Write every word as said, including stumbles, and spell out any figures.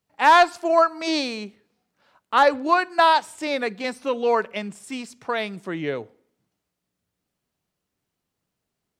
As for me, I would not sin against the Lord and cease praying for you.